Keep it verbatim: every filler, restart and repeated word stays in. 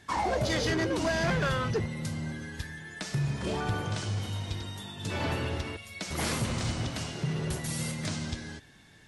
magician in the world!